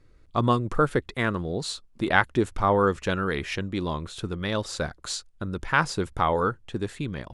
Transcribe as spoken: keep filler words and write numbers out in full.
Among perfect animals, the active power of generation belongs to the male sex, and the passive power to the female.